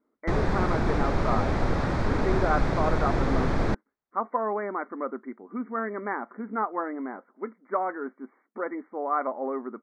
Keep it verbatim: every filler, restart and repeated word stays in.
Anytime I've been outside, the thing that I've thought about the most is, how far away am I from other people? Who's wearing a mask? Who's not wearing a mask? Which jogger is just spreading saliva all over the